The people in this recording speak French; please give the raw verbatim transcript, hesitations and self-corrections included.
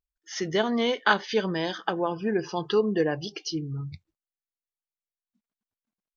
Ces derniers affirmèrent avoir vu le fantôme de la victime.